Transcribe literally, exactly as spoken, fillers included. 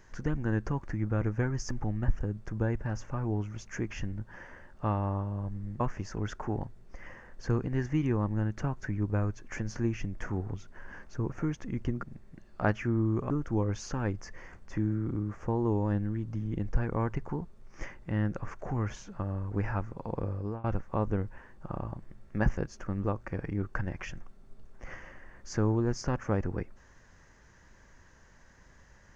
Today I'm going to talk to you about a very simple method to bypass firewall's restriction um, office or school. So in this video I'm going to talk to you about translation tools. So first you can at you go to our site to follow and read the entire article, and of course uh, we have a lot of other uh, methods to unblock uh, your connection. So let's start right away.